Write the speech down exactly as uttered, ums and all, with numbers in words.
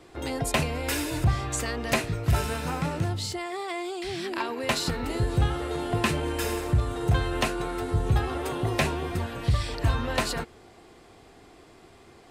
Been scared, signed up for the hall of shame. I wish I knew how much I